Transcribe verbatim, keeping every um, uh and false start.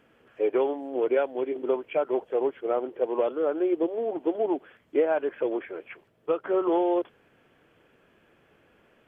ሄደውም ወዲያም ወዲህም ብለው ብቻ ዶክተሮች ምናምን ተብሏል። እነዚህ በሙሉ በሙሉ የኢህአዴግ ሰዎች ናቸው። በክህሎት